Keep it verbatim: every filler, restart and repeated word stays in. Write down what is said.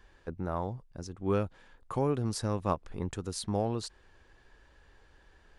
had now, as it were, coiled himself up into the smallest